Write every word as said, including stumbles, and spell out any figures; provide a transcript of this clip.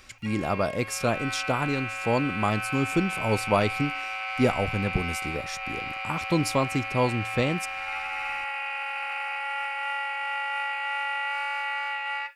Spiel aber extra ins Stadion von Mainz null fünf ausweichen, die ja auch in der Bundesliga spielen. achtundzwanzigtausend Fans.